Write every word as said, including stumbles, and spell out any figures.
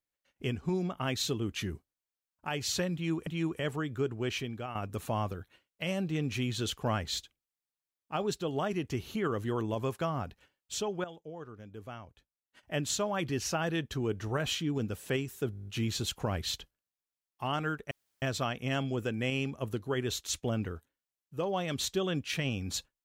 in whom I salute you. I send you and you every good wish in God the Father and in Jesus Christ. I was delighted to hear of your love of God, so well ordered and devout, and so I decided to address you in the faith of Jesus Christ. Honored as I am with the name of the greatest splendor, though I am still in chains,